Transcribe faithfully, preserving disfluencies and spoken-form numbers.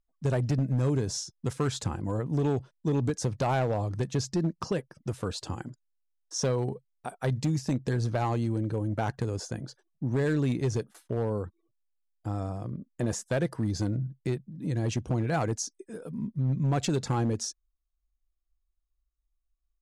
that I didn't notice the first time, or little little bits of dialogue that just didn't click the first time. So I, I do think there's value in going back to those things. Rarely is it for um, an aesthetic reason. It, you know, as you pointed out, it's uh, much of the time it's